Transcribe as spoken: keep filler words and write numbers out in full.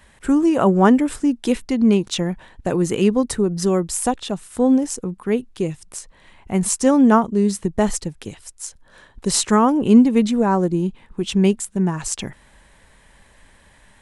Truly a wonderfully gifted nature that was able to absorb such a fullness of great gifts and still not lose the best of gifts, the strong individuality which makes the master.